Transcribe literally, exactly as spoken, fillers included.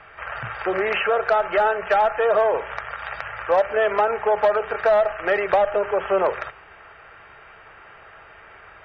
तुम ईश्वर का ज्ञान चाहते हो तो अपने मन को पवित्र कर मेरी बातों को सुनो।